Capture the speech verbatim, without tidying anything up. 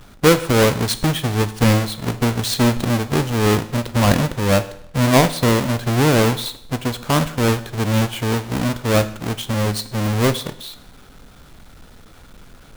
Therefore, the species of things will be received individually into my intellect, and also into yours, which is contrary to the nature of the intellect which knows the universals.